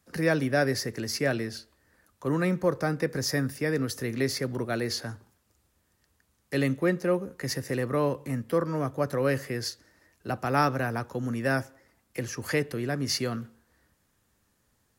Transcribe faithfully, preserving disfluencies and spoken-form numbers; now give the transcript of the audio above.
realidades eclesiales con una importante presencia de nuestra Iglesia burgalesa. El encuentro que se celebró en torno a cuatro ejes, la palabra, la comunidad, el sujeto y la misión,